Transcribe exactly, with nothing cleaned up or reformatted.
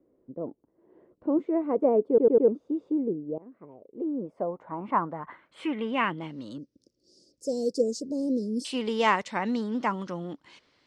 动，同时还在救援西西里沿海另一艘船上的叙利亚难民。在九十八名叙利亚船民当中，